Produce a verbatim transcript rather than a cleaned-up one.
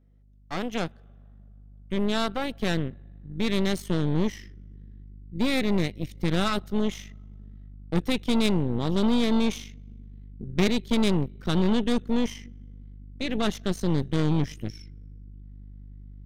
Ancak dünyadayken birine sövmüş, diğerine iftira atmış, ötekinin malını yemiş, berikinin kanını dökmüş, bir başkasını dövmüştür.